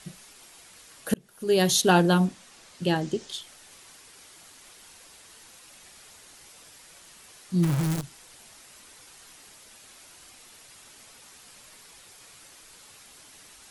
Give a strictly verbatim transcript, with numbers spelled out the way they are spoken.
kırklı yaşlardan geldik. Hı hı.